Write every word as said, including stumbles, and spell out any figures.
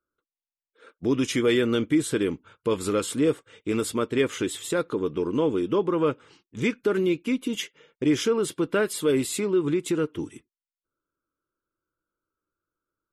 Будучи военным писарем, повзрослев и насмотревшись всякого дурного и доброго, Виктор Никитич решил испытать свои силы в литературе.